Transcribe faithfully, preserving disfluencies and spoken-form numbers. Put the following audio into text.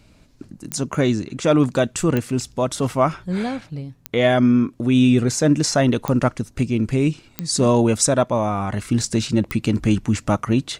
It's so crazy. Actually, we've got two refill spots so far. Lovely. Um, we recently signed a contract with Pick n Pay. Mm-hmm. So we have set up our refill station at Pick n Pay Bushbuck Ridge.